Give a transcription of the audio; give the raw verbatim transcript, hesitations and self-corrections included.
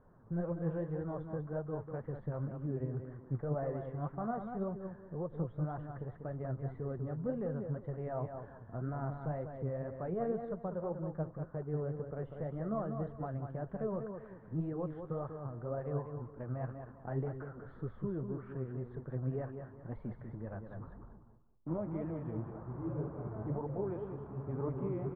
На рубеже девяностых годов профессором Юрием Николаевичем Афанасьевым. Вот, собственно, наши корреспонденты сегодня были. Этот материал на сайте появится подробно, как проходило это прощание. Ну, а здесь маленький отрывок. И вот что говорил, например, Олег Сысуев, бывший вице-премьер Российской Федерации. Многие люди, и Бурбулис, и другие,